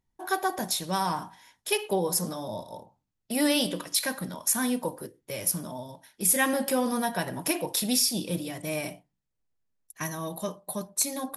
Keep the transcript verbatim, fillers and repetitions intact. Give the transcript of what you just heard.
方たちは結構その ユーエーイー とか近くの産油国ってそのイスラム教の中でも結構厳しいエリアで、あの、こ、こっちの